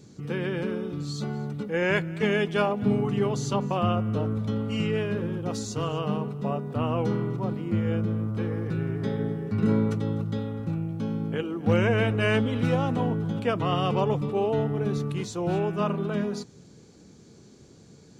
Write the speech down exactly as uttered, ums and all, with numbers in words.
Es que ya murió Zapata y era Zapata un valiente. El buen Emiliano que amaba a los pobres quiso darles